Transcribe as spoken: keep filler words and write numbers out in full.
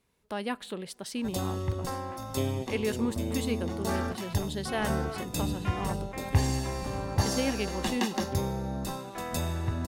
tai jaksollista siniaaltoa. Eli jos muistat fysiikan tunnilta sen semmoisen säännöllisen tasaisen aaltokulun. Ja sen jälkeen kun syntyy,